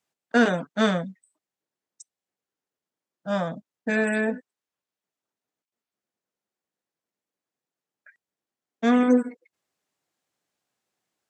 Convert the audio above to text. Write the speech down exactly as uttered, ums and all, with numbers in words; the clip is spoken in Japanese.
うんうん。うん。へえ。うーん。